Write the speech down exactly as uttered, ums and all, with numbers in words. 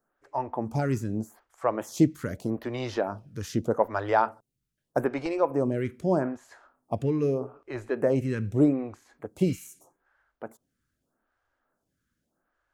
on comparisons from a shipwreck in Tunisia, the shipwreck of Malia. At the beginning of the Homeric poems, Apollo is the deity that brings the peace, but